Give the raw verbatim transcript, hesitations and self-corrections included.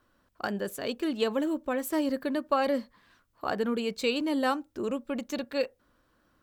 அந்த சைக்கிள் எவ்வளவு பழசா இருக்குன்னு பாரு. அதனுடைய செயின் எல்லாம் துரு பிடிச்சிருக்கு.